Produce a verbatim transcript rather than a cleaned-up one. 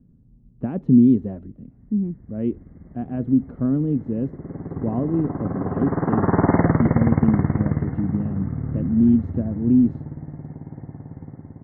that to me is everything, mm-hmm. right? As we currently exist, quality of life is the only thing you have after G B M that needs to at least